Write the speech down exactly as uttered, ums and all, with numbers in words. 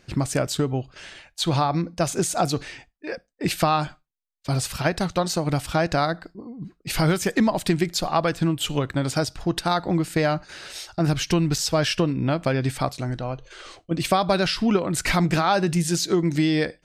ich mache es ja als Hörbuch, zu haben. Das ist also, ich war, war das Freitag, Donnerstag oder Freitag? Ich höre es ja immer auf dem Weg zur Arbeit hin und zurück. Ne? Das heißt pro Tag ungefähr anderthalb Stunden bis zwei Stunden, ne? Weil ja die Fahrt so lange dauert. Und ich war bei der Schule und es kam gerade dieses irgendwie